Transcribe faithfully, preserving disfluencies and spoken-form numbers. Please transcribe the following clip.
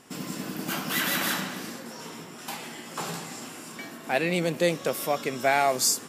I didn't even think the fucking valves